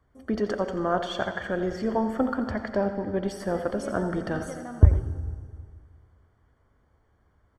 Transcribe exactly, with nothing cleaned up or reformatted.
bietet automatische Aktualisierung von Kontaktdaten über die Server des Anbieters.